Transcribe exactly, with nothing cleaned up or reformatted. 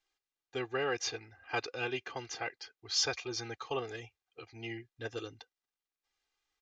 The Raritan had early contact with settlers in the colony of New Netherland.